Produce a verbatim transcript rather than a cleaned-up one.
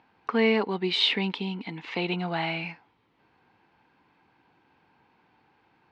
Quickly it will be shrinking and fading away.